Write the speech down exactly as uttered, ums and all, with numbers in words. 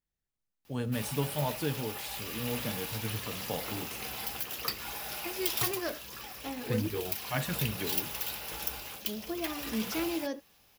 我每次都放到最后吃，因为我感觉它就是很饱肚子。但是它那个，哎，很油，而且很油。不会啊，你蘸那个